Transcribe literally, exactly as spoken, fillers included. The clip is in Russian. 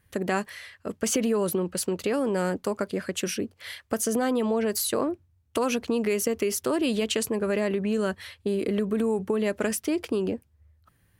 тогда по-серьезному посмотрела на то, как я хочу жить. «Подсознание может все». Тоже книга из этой истории. Я, честно говоря, любила и люблю более простые книги.